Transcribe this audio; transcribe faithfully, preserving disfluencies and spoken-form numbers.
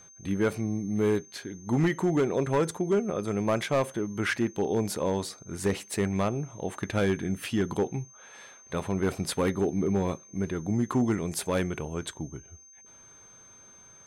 Die werfen mit Gummikugeln und Holzkugeln. Also eine Mannschaft besteht bei uns aus sechzehn Mann, aufgeteilt in vier Gruppen. Davon werfen zwei Gruppen immer mit der Gummikugel und zwei mit der Holzkugel.